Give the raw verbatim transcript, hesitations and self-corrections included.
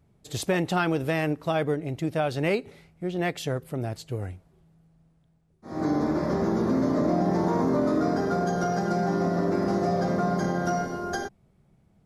To spend time with Van Cliburn in two thousand eight, here's an excerpt from that story.